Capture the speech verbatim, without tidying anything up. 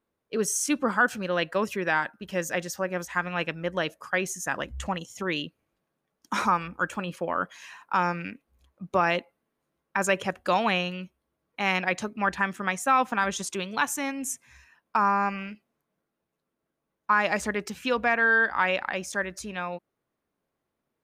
it was super hard for me to like go through that because I just felt like I was having like a midlife crisis at like twenty-three um, or twenty-four. Um, but as I kept going and I took more time for myself and I was just doing lessons, um, I, I started to feel better. I, I started to, you know,